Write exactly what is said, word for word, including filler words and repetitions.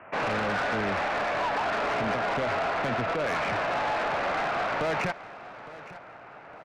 as the conductor centre stage. Third